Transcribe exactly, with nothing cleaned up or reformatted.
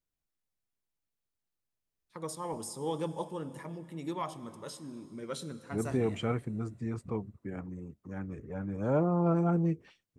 حاجه صعبه، بس هو جاب اطول امتحان ممكن يجيبه عشان ما تبقاش ال... ما يبقاش الامتحان يا ابني سهل أنا مش يعني. عارف الناس دي يا اسطى، يعني يعني يعني آه يعني